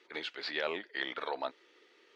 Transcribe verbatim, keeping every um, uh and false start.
en especial el romanticismo.